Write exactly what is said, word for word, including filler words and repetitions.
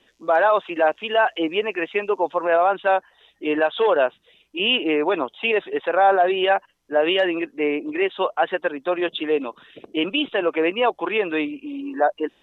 varados y la fila eh, viene creciendo conforme avanza eh, las horas. Y eh, bueno, sigue cerrada la vía, la vía de ingreso hacia territorio chileno. En vista de lo que venía ocurriendo y, y la, el